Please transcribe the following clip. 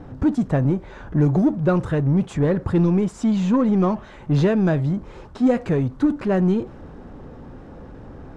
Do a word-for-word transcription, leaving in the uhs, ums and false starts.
petite année, le groupe d'entraide mutuelle prénommé si joliment J'aime ma vie, qui accueille toute l'année